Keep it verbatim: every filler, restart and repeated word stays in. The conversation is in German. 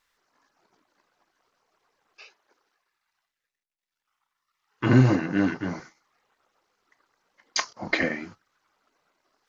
Mhm, mhm. Okay.